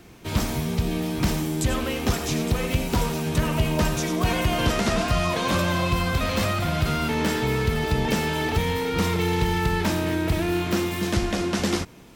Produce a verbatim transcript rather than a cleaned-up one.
Tell me what you're waiting for. Tell me what you're waiting